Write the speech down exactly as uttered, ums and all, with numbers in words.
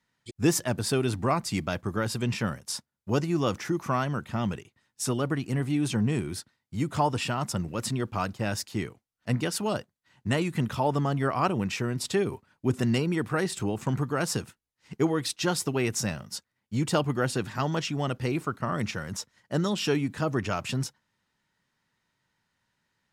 This episode is brought to you by Progressive Insurance. Whether you love true crime or comedy, celebrity interviews or news, you call the shots on what's in your podcast queue. And guess what? Now you can call them on your auto insurance too with the Name Your Price tool from Progressive. It works just the way it sounds. You tell Progressive how much you want to pay for car insurance, and they'll show you coverage options.